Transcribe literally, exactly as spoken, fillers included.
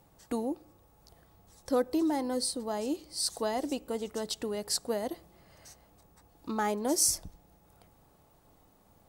two, thirty minus y square because it was two x square minus